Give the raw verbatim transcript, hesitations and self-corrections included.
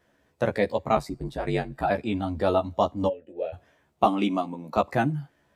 Terkait operasi pencarian K R I Nanggala empat nol dua, Panglima mengungkapkan,